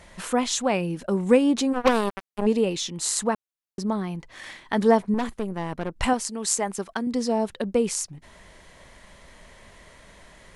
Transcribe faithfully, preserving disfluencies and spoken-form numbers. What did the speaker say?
A fresh wave, a raging wave of humiliation swept his mind, and left nothing there but a personal sense of undeserved abasement.